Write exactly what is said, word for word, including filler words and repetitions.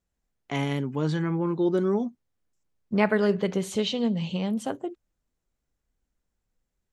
And what is our number one golden rule? Never leave the decision in the hands of the